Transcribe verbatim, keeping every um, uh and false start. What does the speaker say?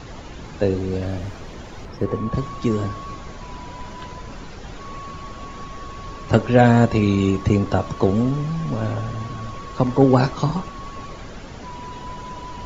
từ uh, sự tỉnh thức chưa? Thật ra thì thiền tập cũng uh, không có quá khó.